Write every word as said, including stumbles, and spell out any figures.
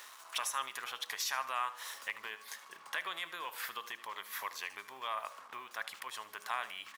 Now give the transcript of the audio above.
czasami troszeczkę siada, jakby tego nie było do tej pory w Fordzie, jakby była, był taki poziom detali